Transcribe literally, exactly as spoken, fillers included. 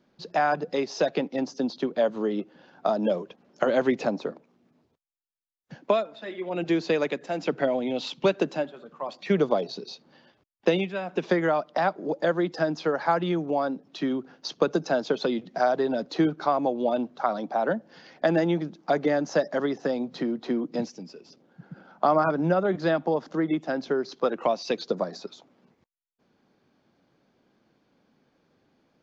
add a second instance to every uh, node or every tensor. But say you want to do, say, like a tensor parallel, you know, split the tensors across two devices. Then you just have to figure out at every tensor, how do you want to split the tensor? So you add in a two comma one tiling pattern, and then you again set everything to two instances. Um, I have another example of three D tensors split across six devices.